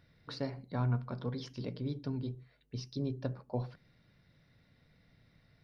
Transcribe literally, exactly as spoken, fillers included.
ukse ja annab ka turistile kviitungi, mis kinnitab kohvri.